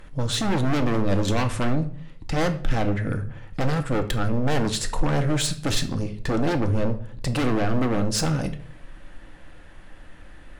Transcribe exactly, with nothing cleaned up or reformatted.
While she was nibbling at his offering, Tad patted her, and after a time managed to quiet her sufficiently to enable him to get around to one side.